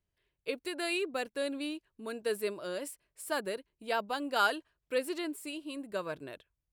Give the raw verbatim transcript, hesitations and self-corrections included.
ابتدٲئی برطانوی منتظم ٲسۍ صدر یا بنگال پریذیڈنسی ہٕنٛدۍ گورنر۔